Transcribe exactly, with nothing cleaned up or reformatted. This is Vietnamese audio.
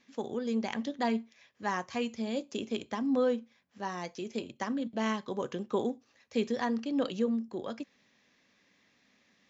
phủ liên đảng trước đây và thay thế chỉ thị tám mươi và chỉ thị tám mươi ba của Bộ trưởng cũ, thì thưa anh, cái nội dung của cái